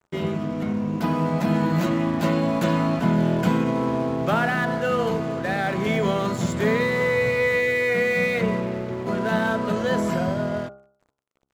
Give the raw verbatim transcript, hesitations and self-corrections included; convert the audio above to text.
But I know that he won't stay without Melissa.